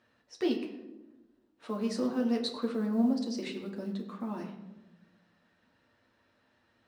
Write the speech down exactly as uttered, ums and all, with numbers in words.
Speak, for he saw her lips quivering almost as if she were going to cry.